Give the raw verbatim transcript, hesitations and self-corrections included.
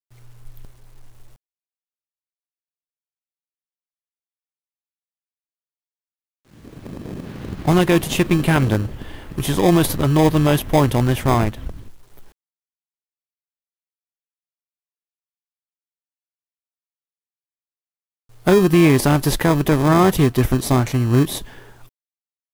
On I go to Chipping Campden, which is almost at the northernmost point on this ride. Over the years I have discovered a variety of different cycling routes,